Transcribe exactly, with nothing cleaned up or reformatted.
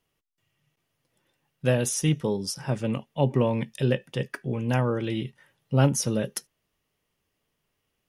Their sepals have an oblong, elliptic or narrowly lanceolate.